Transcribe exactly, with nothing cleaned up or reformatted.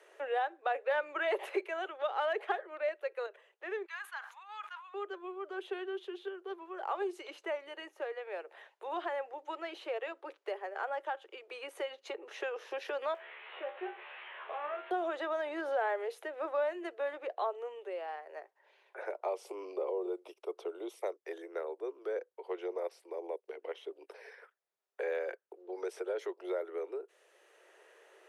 Ren, bak Ren buraya takılır, bu anakart buraya takılır. Dedim göster, bu burada, bu burada, bu burada, şöyle, şu şurada, bu burada. Ama hiç işlevleri söylemiyorum. Bu hani bu buna işe yarıyor, bitti. Hani anakart bilgisayar için şu şu şunu şunu. Ondan sonra hoca bana yüz vermişti ve böyle de böyle bir anımdı yani. Aslında orada diktatörlüğü sen eline aldın ve hocana aslında anlatmaya başladın. Ee, bu mesela çok güzel bir anı.